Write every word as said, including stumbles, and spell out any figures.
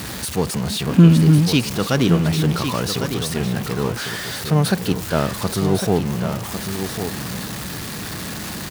スポーツの仕事をしていて、うん、地域とかでいろんな人に関わる仕事をしてるんだけど、そのさっき言った活動法務の